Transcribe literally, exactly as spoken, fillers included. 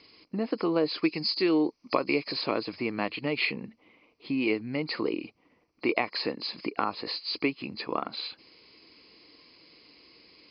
Nevertheless, we can still, by the exercise of the imagination, hear mentally the accents of the artist speaking to us.